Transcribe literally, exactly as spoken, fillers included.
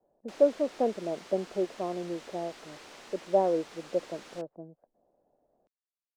The social sentiment then takes on a new character, which varies with different persons.